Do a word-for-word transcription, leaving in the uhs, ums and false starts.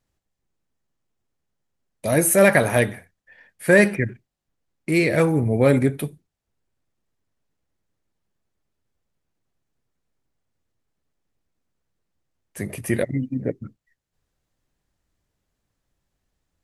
كنت عايز اسالك على حاجه. فاكر ايه اول موبايل جبته؟ كان كتير قوي.